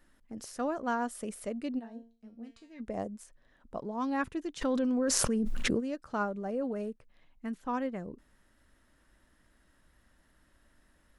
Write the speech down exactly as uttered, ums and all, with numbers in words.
And so at last they said good night and went to their beds. But long after the children were asleep, Julia Cloud lay awake and thought it out.